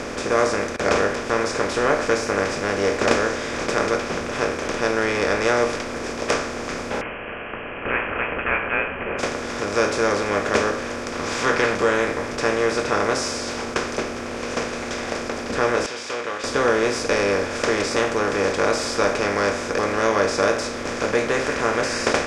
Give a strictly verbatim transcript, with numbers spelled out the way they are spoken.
two thousand cover. Thomas Comes to Breakfast, the nineteen ninety-eight cover. Tom, Henry and the Elf, the two thousand one cover. Frickin' Brain, ten Years of Thomas. Thomas Sodor Stories, a free sampler V H S that came with one railway set. A Big Day for Thomas.